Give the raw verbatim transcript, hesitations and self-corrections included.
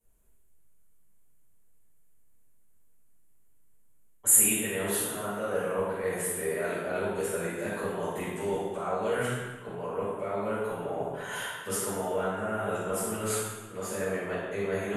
Sí, teníamos una banda de rock, este, al- algo pesadita, como tipo power, como rock power, como, pues como bandas, más o menos, no sé, me ima- imagino